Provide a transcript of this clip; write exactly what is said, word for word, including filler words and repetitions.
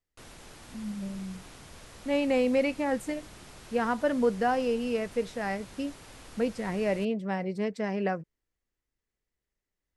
हम्म, नहीं नहीं, मेरे ख्याल से यहाँ पर मुद्दा यही है फिर शायद कि भाई चाहे अरेंज मैरिज है चाहे लव